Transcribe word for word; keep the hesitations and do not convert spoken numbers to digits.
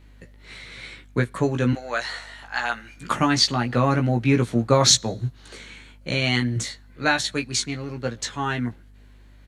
We've called a more um, Christ-like God, a more beautiful gospel. And last week we spent a little bit of time